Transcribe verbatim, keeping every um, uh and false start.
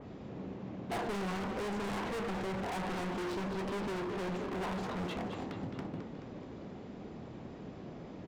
Meanwhile, it is a matter of method for organizations looking to replace lost contracts.